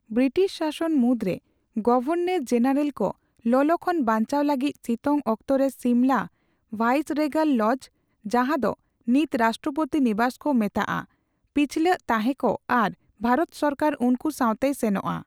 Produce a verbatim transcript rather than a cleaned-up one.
British ᱥᱟᱥᱚᱱ ᱢᱩᱫᱽᱨᱮ governor general ᱠᱚ ᱞᱚᱞᱚ ᱠᱷᱚᱱ ᱵᱟᱧᱪᱟᱣ ᱞᱟᱹᱜᱤᱫ ᱥᱤᱛᱳᱝ ᱚᱠᱛᱚᱨᱮ ᱥᱤᱢᱞᱟ ᱵᱷᱟᱭᱥᱨᱮᱜᱟᱞ ᱞᱚᱡᱽ, ᱡᱟᱦᱟᱸᱫᱚ ᱱᱤᱛ ᱨᱟᱥᱴᱨᱚᱯᱚᱛᱤ ᱱᱤᱵᱟᱥ ᱠᱚ ᱢᱮᱛᱟᱜᱼᱟ, ᱯᱤᱪᱷᱞᱟᱹᱜ ᱛᱟᱦᱮᱸᱠᱚ ᱟᱨ ᱵᱷᱟᱨᱚᱛ ᱥᱚᱨᱠᱟᱨ ᱩᱱᱠᱩ ᱥᱟᱣᱛᱮᱭ ᱥᱮᱱᱚᱜᱼᱟ ᱾